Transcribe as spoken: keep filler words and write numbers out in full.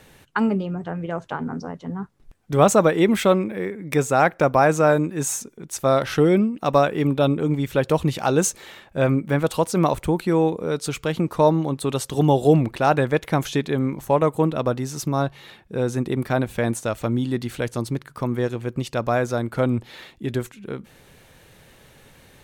angenehmer dann wieder auf der anderen Seite, ne? Du hast aber eben schon gesagt, dabei sein ist zwar schön, aber eben dann irgendwie vielleicht doch nicht alles. Ähm, wenn wir trotzdem mal auf Tokio äh, zu sprechen kommen und so das Drumherum. Klar, der Wettkampf steht im Vordergrund, aber dieses Mal äh, sind eben keine Fans da. Familie, die vielleicht sonst mitgekommen wäre, wird nicht dabei sein können. Ihr dürft äh,